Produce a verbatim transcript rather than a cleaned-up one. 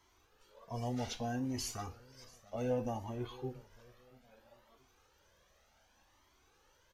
آنها مطمئن نیستند آیا آدمهای خوب